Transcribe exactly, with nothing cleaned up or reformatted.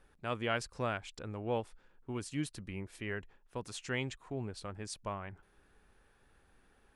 Now the eyes clashed, and the wolf, who was used to being feared, felt a strange coolness on his spine.